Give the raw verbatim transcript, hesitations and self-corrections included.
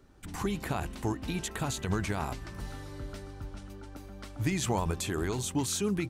pre-cut for each customer job. These raw materials will soon be